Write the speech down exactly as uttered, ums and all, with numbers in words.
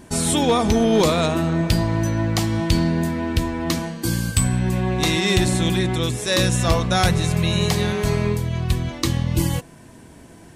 Sua rua, isso lhe trouxe saudades minhas.